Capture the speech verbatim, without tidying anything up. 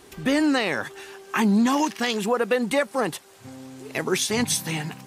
Been there. I know things would have been different. Ever since then,